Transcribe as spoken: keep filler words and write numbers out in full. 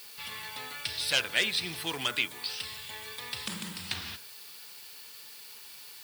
Serveis informatius.